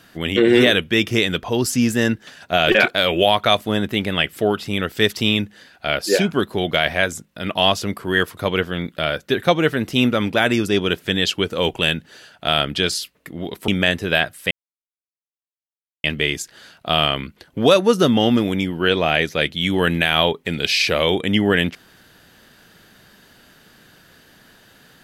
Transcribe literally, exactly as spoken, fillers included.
when he, mm-hmm. he had a big hit in the postseason, uh, yeah. a walk-off win, I think in like fourteen or fifteen. Uh, yeah. Super cool guy, has an awesome career for a couple different, uh, a couple different teams. I'm glad he was able to finish with Oakland. Um, just what he meant to that fan base. Um, what was the moment when you realized like you were now in the show and you were in?